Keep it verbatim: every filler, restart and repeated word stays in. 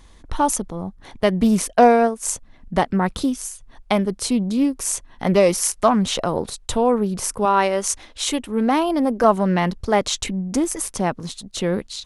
possible that these earls, that marquis, and the two dukes, and those staunch old Tory squires should remain in a government pledged to disestablish the Church,